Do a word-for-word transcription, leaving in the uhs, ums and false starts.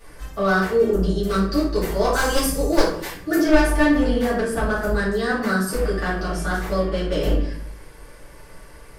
Pelaku Udi Imam Tutuko alias Uut menjelaskan dirinya bersama temannya masuk ke kantor Satpol P P